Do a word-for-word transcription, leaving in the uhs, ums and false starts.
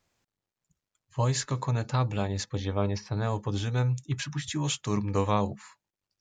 "Wojsko konetabla niespodziewanie stanęło pod Rzymem i przypuściło szturm do wałów."